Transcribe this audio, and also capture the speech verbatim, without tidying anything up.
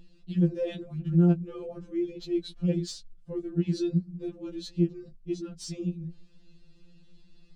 Even then, we do not know what really takes place, for the reason that what is hidden is not seen.